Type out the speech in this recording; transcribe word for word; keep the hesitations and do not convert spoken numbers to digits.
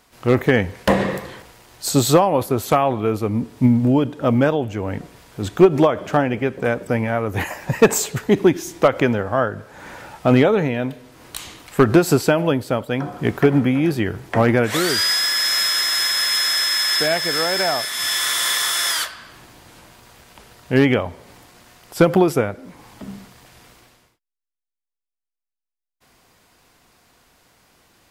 Okay, this is almost as solid as a wood, a metal joint. Because good luck trying to get that thing out of there. It's really stuck in there hard. On the other hand, for disassembling something, it couldn't be easier. All you got to do is back it right out. There you go. Simple as that.